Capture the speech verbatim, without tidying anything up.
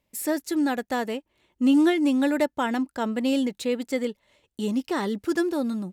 റിസർച്ചും നടത്താതെ നിങ്ങൾ നിങ്ങളുടെ പണം കമ്പനിയിൽ നിക്ഷേപിച്ചതിൽ എനിക്ക് അത്ഭുതം തോന്നുന്നു.